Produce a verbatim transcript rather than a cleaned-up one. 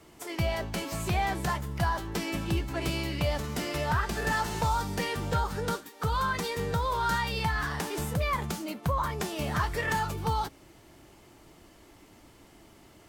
Цветы, все закаты и приветы. От работы дохнут кони, ну а я бессмертный пони, акробот.